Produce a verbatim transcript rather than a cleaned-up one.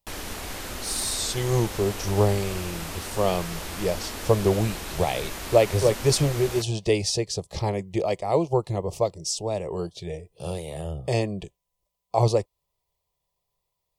super drained from yes from the week, right? Like, cause like this was this was day six of kind of do, like I was working up a fucking sweat at work today. Oh yeah, and I was like,